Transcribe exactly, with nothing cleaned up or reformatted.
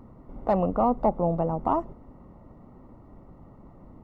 แต่มึงก็ตกลงไปแล้วปะ